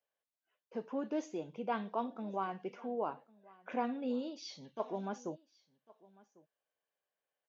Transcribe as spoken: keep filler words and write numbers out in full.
เธอพูดด้วยเสียงที่ดังก้องกังวานไปทั่วครั้งนี้ฉันตกลงมาสูง